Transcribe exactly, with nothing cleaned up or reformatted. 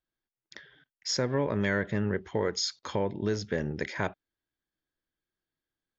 Several American reports called Lisbon the capital.